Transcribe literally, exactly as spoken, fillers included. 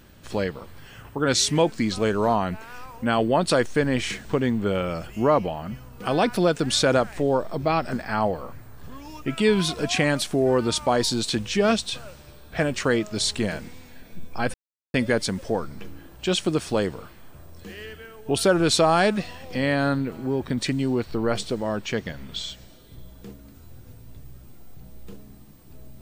flavor. We're going to smoke these later on. Now, once I finish putting the rub on, I like to let them set up for about an hour. It gives a chance for the spices to just penetrate the skin. I th think that's important, just for the flavor. We'll set it aside, and we'll continue with the rest of our chickens.